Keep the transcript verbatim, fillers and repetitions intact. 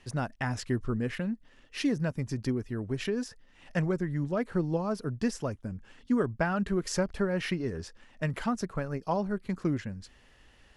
does not ask your permission. She has nothing to do with your wishes. And whether you like her laws or dislike them, you are bound to accept her as she is, and consequently all her conclusions.